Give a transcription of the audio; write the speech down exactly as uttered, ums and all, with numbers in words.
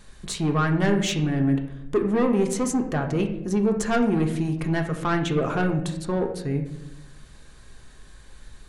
To you I know, she murmured, but really it isn't, Daddy, as he will tell you if he can ever find you at home to talk to.